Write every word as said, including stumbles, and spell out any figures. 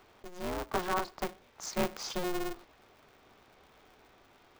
сделай пожалуйста цвет синий.